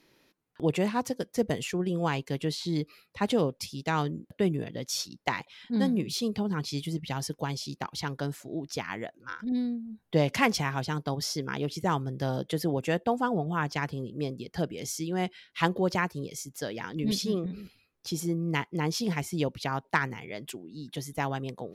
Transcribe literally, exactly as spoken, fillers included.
我觉得他这个这本书另外一个就是他就有提到对女儿的期待、嗯、那女性通常其实就是比较是关系导向跟服务家人嘛，嗯，对，看起来好像都是嘛，尤其在我们的就是我觉得东方文化的家庭里面也特别是因为韩国家庭也是这样，女性、嗯嗯嗯其实男男性还是有比较大男人主义，就是在外面工